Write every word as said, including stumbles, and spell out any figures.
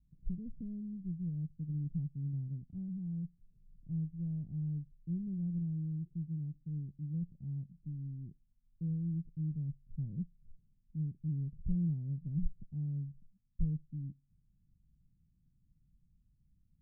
traditions, which we're actually going to be talking about in our house, as well as in the webinar you're in Susan actually look at the Aries ingress charts, and, and we explain all of this of both the